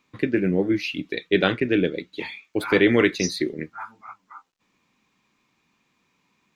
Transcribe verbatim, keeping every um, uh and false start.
Anche delle nuove uscite, ed anche delle vecchie, posteremo recensioni.